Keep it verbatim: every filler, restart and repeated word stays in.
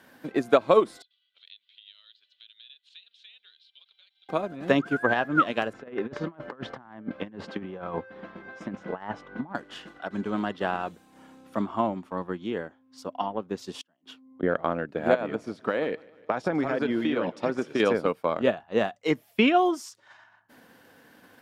is the host of N P R's It's Been a Minute, Sam Sanders. Welcome back to the pod, man. Thank you for having me. I gotta say, this is my first time in a studio since last March. I've been doing my job from home for over a year, so all of this is strange. We are honored to have yeah, you. Yeah, this is great. Last time we How had you, you in Texas, How does it feel too? so far? Yeah, yeah. It feels